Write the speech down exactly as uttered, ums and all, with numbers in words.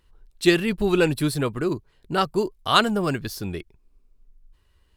Cherry పువ్వులను చూసినప్పుడు నాకు ఆనందం అనిపిస్తుంది.